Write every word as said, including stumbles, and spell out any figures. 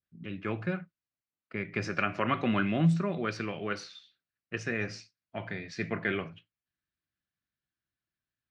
¿El Joker? ¿Que, que se transforma como el monstruo? ¿O ese, lo, o es, ese es? Ok, sí, porque lo...